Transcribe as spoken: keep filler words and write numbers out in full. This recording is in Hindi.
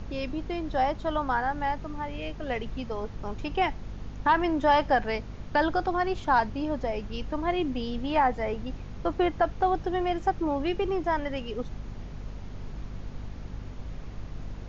ये भी तो एंजॉय, चलो माना मैं तुम्हारी एक लड़की दोस्त हूँ, ठीक है, हम एंजॉय कर रहे, कल को तुम्हारी शादी हो जाएगी, तुम्हारी बीवी आ जाएगी, तो फिर तब तो वो तुम्हें मेरे साथ मूवी भी नहीं जाने देगी। उस